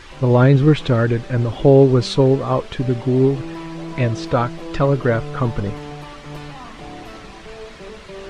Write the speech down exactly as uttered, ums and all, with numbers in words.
The lines were started and the whole was sold out to the Gould and Stock Telegraph Company.